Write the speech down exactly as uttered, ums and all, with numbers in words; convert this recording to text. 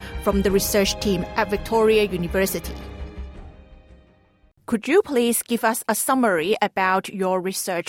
from the research team at Victoria University. Could you please give us a summary about your research